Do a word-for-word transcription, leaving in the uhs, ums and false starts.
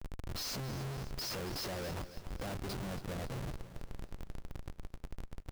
Sim, sei, Sarah. That is my brother.